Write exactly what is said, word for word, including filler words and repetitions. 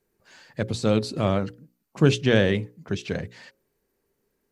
episodes. Uh, Chris J, Chris J,